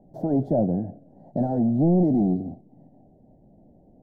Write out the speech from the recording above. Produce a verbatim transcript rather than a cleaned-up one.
for each other and our unity